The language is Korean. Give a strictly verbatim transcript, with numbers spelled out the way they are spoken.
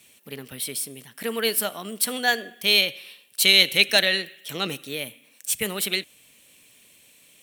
우리는 볼 수 있습니다. 그러므로 해서 엄청난 대, 죄의 대가를 경험했기에 시편 오십일